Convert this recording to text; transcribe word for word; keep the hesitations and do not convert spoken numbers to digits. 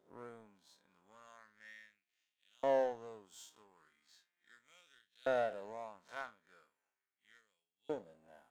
rooms and the one-armed man and all those stories. Your mother died a long time ago. You're a woman now.